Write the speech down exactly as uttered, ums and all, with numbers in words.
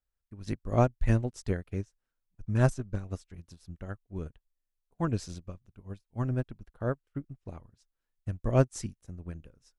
It was a broad paneled staircase with massive balustrades of some dark wood, cornices above the doors ornamented with carved fruit and flowers, and broad seats in the windows.